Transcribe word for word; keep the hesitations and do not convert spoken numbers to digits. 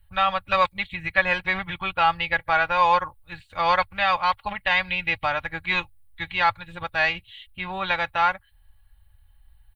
अपना मतलब अपनी फिजिकल हेल्थ पे भी बिल्कुल काम नहीं कर पा रहा था, और इस और अपने आप आप को भी टाइम नहीं दे पा रहा था, क्योंकि क्योंकि आपने जैसे बताया ही कि वो लगातार